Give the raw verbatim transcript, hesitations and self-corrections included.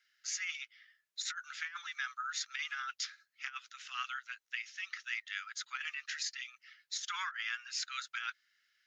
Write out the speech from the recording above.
See, certain family members may not have the father that they think they do. It's quite an interesting story, and this goes back